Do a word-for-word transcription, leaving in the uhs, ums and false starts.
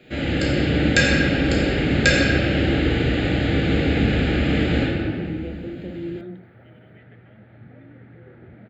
contadina.